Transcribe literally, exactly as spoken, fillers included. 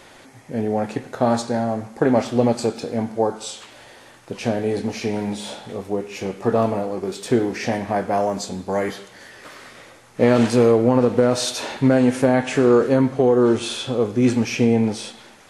and you want to keep the cost down, pretty much limits it to imports. The Chinese machines, of which uh, predominantly there's two, Shanghai Balance and Bright. And uh, one of the best manufacturer importers of these machines